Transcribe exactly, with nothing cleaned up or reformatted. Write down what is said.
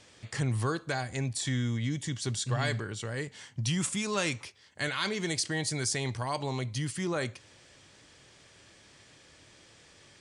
convert that into YouTube subscribers, mm-hmm. right? Do you feel like, and I'm even experiencing the same problem, like, do you feel like